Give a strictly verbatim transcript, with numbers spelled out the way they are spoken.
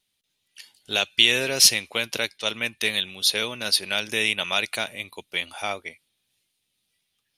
La piedra se encuentra actualmente en el Museo Nacional de Dinamarca en Copenhague.